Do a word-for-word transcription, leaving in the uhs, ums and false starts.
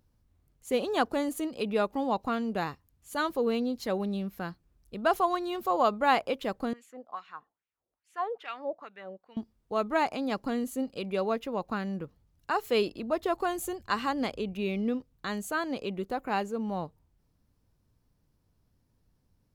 Sɛ inya kwansin aduɔkron wɔ kwan do a, san fa w'ani kyerɛ wo nyimfa. Ibɛfa wo nyimfa wɔ bere a atwa kwansin ɔha. San twa wo ho kɔ benkum wɔ bere a anya kwansin aduɔwɔtwe wɔ kwan do. Afei, ibotwa kwansin aha na aduonum ansa na edu Takoradi Mall.